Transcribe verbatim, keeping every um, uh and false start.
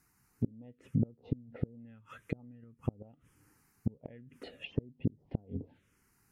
He met boxing trainer Carmelo Prada, who helped shape his style.